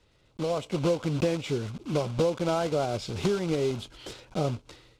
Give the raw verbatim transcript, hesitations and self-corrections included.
lost a broken denture, broken eyeglasses, hearing aids. Um,